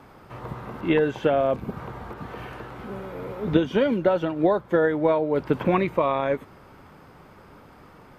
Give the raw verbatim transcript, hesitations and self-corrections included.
is uh, the zoom doesn't work very well with the twenty-five.